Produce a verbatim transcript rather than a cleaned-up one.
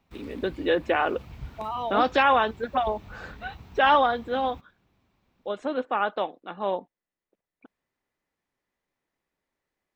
里面就直接加了。Wow. 然后加完之后，加完之后，我车子发动，然后